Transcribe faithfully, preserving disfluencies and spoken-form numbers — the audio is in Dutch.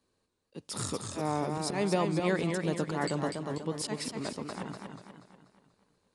Het ge- uh, we zijn wel meer intim met elkaar dan dat we bijvoorbeeld seks hebben met elkaar.